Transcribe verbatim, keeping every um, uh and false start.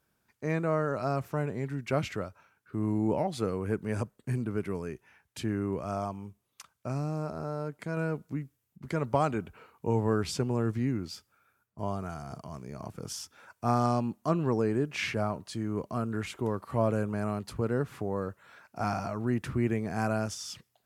and our uh, friend Andrew Justra, who also hit me up individually to um, uh, kind of we, we kind of bonded over similar views on uh, on The Office. Um, unrelated, shout to underscore Crawdad Man on Twitter for uh, retweeting at us